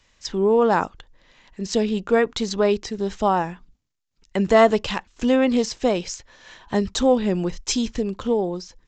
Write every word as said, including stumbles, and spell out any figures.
were all out, and so he groped his way to the fire, and there the cat flew in his face and tore him with teeth and claws.